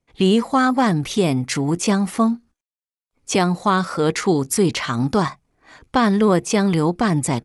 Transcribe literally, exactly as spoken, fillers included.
梨花万片逐江风。江花何处最长断？半落江流半在